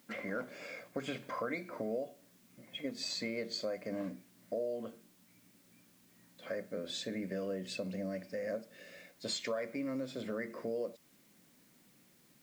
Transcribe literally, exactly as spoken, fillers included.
here, which is pretty cool. As you can see, it's like in an old type of city village, something like that. The striping on this is very cool. It's